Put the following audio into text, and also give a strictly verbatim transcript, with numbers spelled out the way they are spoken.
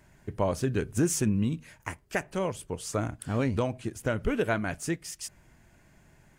est passé de dix virgule cinq à quatorze pour cent. Ah oui. Donc, c'est un peu dramatique ce qui